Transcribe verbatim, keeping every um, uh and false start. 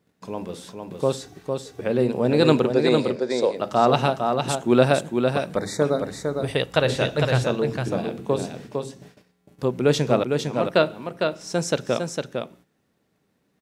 Columbus Columbus cos cos waxay leeyihiin waa inaga number badan number badan dhaqaalaha iskuulaha iskuulaha barashada wixii qarasha dhankaas loo bilaabo because because population kala population kala marka marka sensorka sensorka